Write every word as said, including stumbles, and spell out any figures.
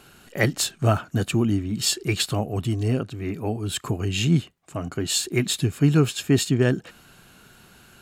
Alt var naturligvis ekstraordinært ved årets Corégie, Frankrigs ældste friluftsfestival,